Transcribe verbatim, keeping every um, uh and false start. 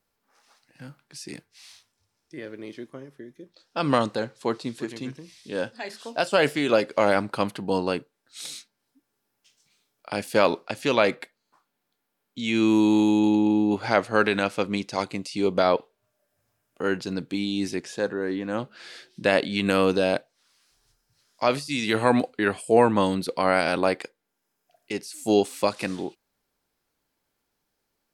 Yeah, I can see it. Do you have a nature client for your kids? I'm around there, fourteen, fifteen. fourteen, fifteen? Yeah. High school? That's why I feel like, all right, I'm comfortable. Like, I felt, I feel like you have heard enough of me talking to you about birds and the bees, et cetera, you know, that you know that obviously your horm- your hormones are at like its full fucking